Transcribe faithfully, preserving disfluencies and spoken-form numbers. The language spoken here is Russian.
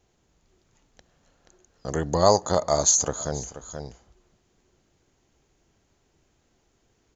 рыбалка астрахань